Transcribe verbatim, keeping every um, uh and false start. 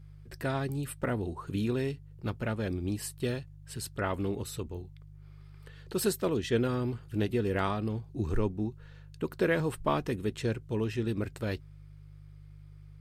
Setkání v pravou chvíli, na pravém místě se správnou osobou. To se stalo ženám v neděli ráno u hrobu, do kterého v pátek večer položili mrtvé.